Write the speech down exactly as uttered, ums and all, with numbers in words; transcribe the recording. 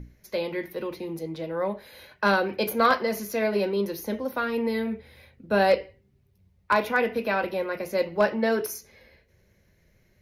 standard fiddle tunes in general. Um, it's not necessarily a means of simplifying them, but I try to pick out, again, like I said, what notes